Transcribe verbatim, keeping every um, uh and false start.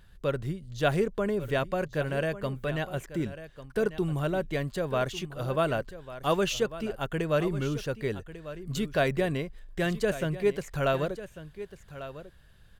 स्पर्धी जाहीरपणे व्यापार करणाऱ्या कंपन्या असतील तर तुम्हाला त्यांच्या वार्षिक अहवालात आवश्यक ती आकडेवारी मिळू शकेल, जी कायद्याने त्यांच्या संकेतस्थळावर